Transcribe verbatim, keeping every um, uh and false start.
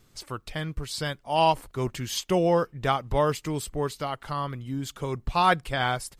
For ten percent off, go to store dot barstool sports dot com and use code podcast